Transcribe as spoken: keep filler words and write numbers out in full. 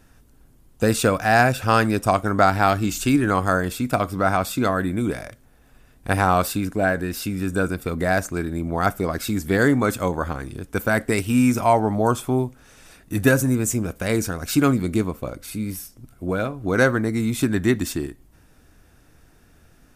They show Ash Hanya talking about how he's cheating on her, and she talks about how she already knew that. And how she's glad that she just doesn't feel gaslit anymore. I feel like she's very much over Hanya. The fact that he's all remorseful, it doesn't even seem to faze her. Like, she don't even give a fuck. She's, well, whatever, nigga. You shouldn't have did the shit.